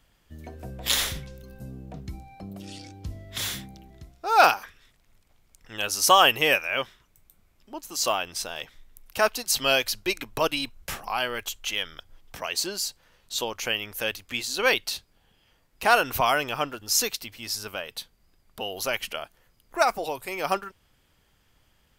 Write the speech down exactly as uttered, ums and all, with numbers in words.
Ah! There's a sign here, though. What's the sign say? Captain Smirk's Big Body Pirate Gym. Prices? Sword training thirty pieces of eight. Cannon firing one hundred sixty pieces of eight. Balls extra. Grapple hooking one hundred...